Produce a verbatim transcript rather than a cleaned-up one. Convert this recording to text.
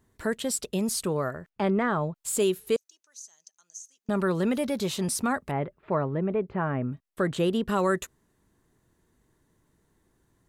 purchased in-store. And now, save fifty percent on the Sleep Number limited edition smart bed for a limited time. For J D Power